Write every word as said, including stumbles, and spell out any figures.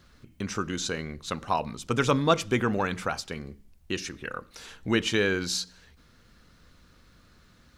introducing some problems. But there's a much bigger, more interesting issue here, which is